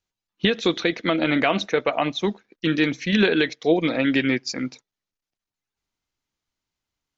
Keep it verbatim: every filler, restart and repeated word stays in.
Hierzu trägt man einen Ganzkörperanzug, in den viele Elektroden eingenäht sind.